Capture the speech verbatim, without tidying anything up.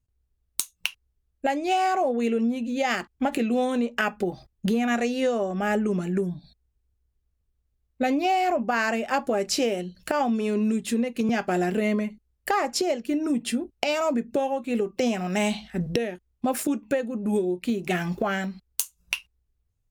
Lanyero owilo nyig yat ma kilwongo ni apple gin aryo ma alum alum lanyero obaro i apple acel ka omiyo nucune ki nyapalareme ka acel ki nucu en obipoko ki lutinone adek ma pud pe gudwogo ki i gang kwan.